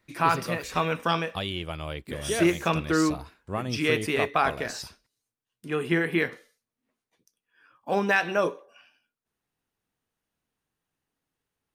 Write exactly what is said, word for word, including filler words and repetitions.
content coming from it. Aivan oikein. You'll see it come through G A T A podcast. You'll hear it here. On that note,